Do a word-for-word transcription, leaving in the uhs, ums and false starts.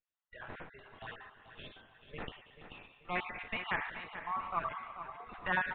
در